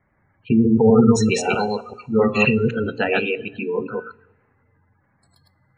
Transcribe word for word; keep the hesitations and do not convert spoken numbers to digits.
He was born in Seattle, Yorkshire on the day of York.